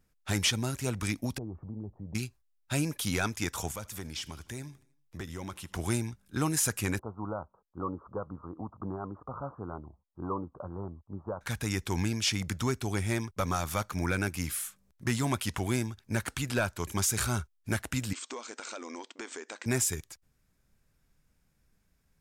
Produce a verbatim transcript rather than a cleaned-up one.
האם שמרתי על בריאות היושבים לצידי? האם קיימתי את חובת ונשמרתם? ביום הכיפורים לא נסכן את הזולת, לא נפגע בבריאות בני המשפחה שלנו, לא נתעלם מזעקת היתומים שאיבדו את הוריהם במאבק מול הנגיף. ביום הכיפורים נקפיד לעטות מסכה, נקפיד לפתוח את החלונות בבית הכנסת.